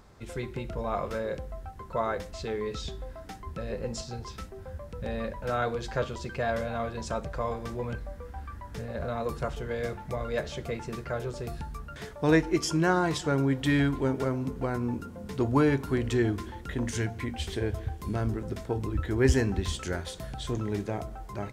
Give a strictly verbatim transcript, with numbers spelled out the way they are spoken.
You free people out of a, a quite serious uh, incident, uh, and I was casualty carer, and I was inside the car with a woman, uh, and I looked after her while we extricated the casualties. Well, it, it's nice when we do, when, when, when the work we do contributes to a member of the public who is in distress. Suddenly that, that